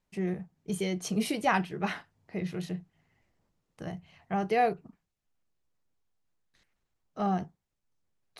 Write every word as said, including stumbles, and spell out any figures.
是一些情绪价值吧，可以说是对。然后第二个，呃，